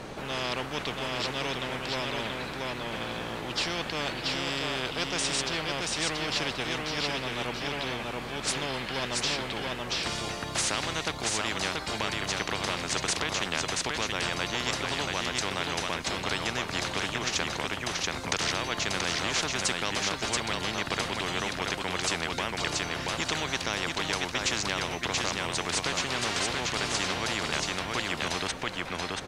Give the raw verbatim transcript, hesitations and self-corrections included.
на работу по международному плану, плану учета. И эта система в первую очередь ориентирована на работу, на работу з новим планом счету. Саме на такого рівня банківське програмне забезпечення покладає надії голова Національного банку України Віктор Ющенко. Держава чи не найбільше зацікавлена у гармонійній перебудові роботи комерційних банків і тому вітає появу вітчизняного програмного забезпечення нового операційного рівня, подібного до